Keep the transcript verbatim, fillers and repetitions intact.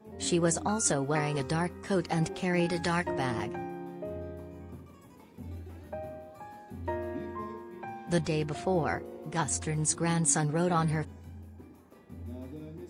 She was also wearing a dark coat and carried a dark bag. The day before, Gustern's grandson wrote on her